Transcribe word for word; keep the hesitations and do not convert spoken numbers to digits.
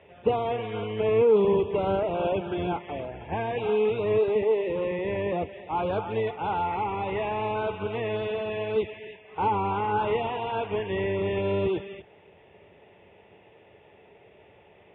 دم ودمع هليل يا ابني آه يا ابني آه يا ابني